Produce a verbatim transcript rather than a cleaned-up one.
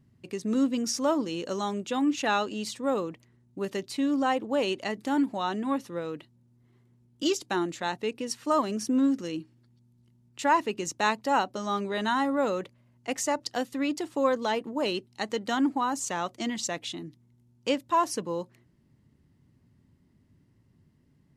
is moving slowly along Zhongshao East Road with a two light wait at Dunhua North Road. Eastbound traffic is flowing smoothly. Traffic is backed up along Renai Road except a three to four light wait at the Dunhua South intersection. If possible,